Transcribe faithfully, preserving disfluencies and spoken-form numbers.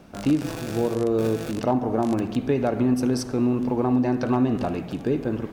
Vor intra în programul echipei, dar bineînțeles că nu în programul de antrenament al echipei, pentru